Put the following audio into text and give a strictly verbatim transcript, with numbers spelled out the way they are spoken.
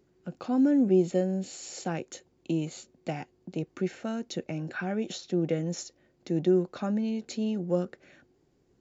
A common reason cited is that they prefer to encourage students to do community work